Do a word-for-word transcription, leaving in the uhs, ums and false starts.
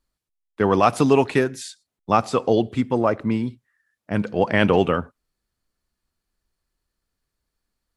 There were lots of little kids, lots of old people like me and, and older.